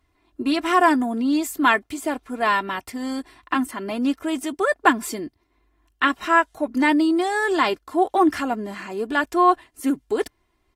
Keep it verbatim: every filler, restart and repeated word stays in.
बे भारा न'नि स्मार्ट फिचारफोरा माथो आं सान्नायनिख्रुइ जोबोद बांसिन। आफा खबनानैनो लाइटखौ अन खालामनो हायोब्लाथ' जोबोद